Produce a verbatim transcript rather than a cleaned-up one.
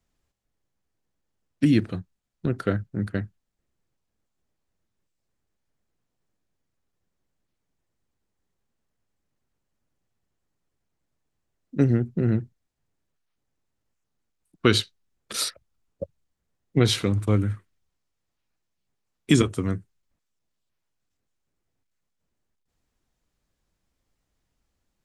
Ia, pá. Ok, ok. Uhum, uhum. Pois, mas pronto, olha. Exatamente.